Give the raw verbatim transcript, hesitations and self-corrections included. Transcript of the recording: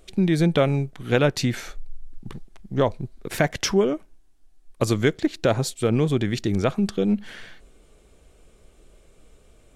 Die sind dann relativ ja, factual. Also wirklich, da hast du dann nur so die wichtigen Sachen drin.